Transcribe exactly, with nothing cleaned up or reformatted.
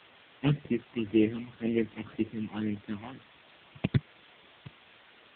Einzig gesehen handelt es sich um einen Verrat.